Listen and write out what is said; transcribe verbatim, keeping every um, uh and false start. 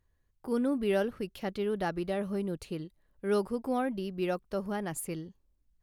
কোনো বিৰল সুখ্যাতিৰো দাবীদাৰ হৈ নুঠিল ৰঘু কোঁৱৰ দি বিৰক্ত হোৱা নাছিল